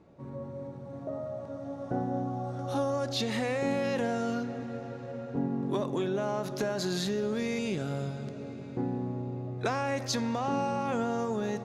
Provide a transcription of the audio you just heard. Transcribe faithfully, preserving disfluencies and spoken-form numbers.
Hold your head up. What we love tells us who we are. Light tomorrow with